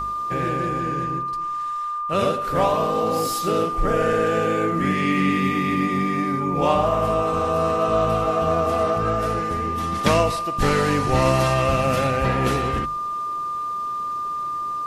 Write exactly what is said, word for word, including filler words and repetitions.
Across the prairie wide, across the prairie wide.